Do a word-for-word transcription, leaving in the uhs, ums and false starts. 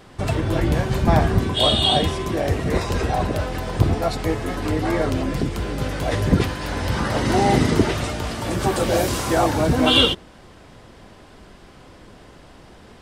और आईसीटी आए थे पूरा स्टेटमेंट ले लिया उन्होंने आए थे और वो उनको बताया क्या हुआ।